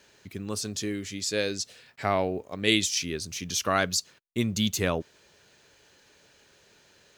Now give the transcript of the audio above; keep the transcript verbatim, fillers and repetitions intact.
you can listen to. She says how amazed she is, and she describes in detail